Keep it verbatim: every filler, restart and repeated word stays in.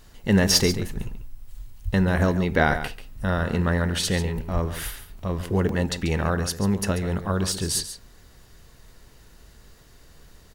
And that stayed with me. And that held me back uh, in my understanding of, of what it meant to be an artist. But let me tell you, an artist is